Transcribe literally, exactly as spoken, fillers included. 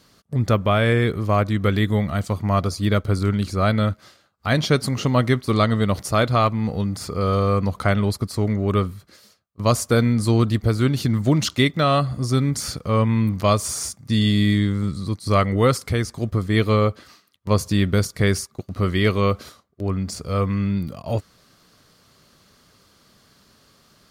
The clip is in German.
Und dabei war die Überlegung einfach mal, dass jeder persönlich seine Einschätzung schon mal gibt, solange wir noch Zeit haben und äh, noch kein losgezogen wurde, was denn so die persönlichen Wunschgegner sind, ähm, was die sozusagen Worst-Case-Gruppe wäre, was die Best-Case-Gruppe wäre und ähm, auf